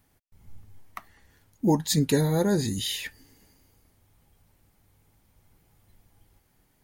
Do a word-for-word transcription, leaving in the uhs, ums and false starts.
Ur d-ttenkareɣ ara zik.